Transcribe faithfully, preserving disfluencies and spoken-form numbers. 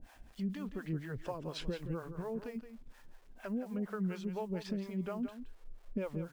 You do forgive your thoughtless friend for her cruelty, and won't make her miserable by saying you don't? Ever.